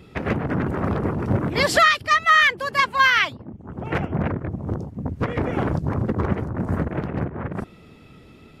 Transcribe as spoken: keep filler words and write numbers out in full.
Лежать команду давай!